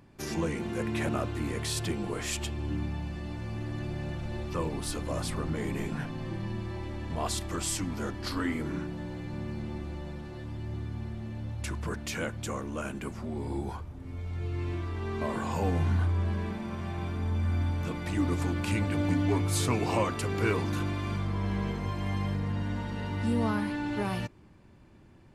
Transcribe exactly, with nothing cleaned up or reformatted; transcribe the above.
Flame that cannot be extinguished. Those of us remaining must pursue their dream. To protect our land of Wu. Our home. The beautiful kingdom we worked so hard to build. You are right.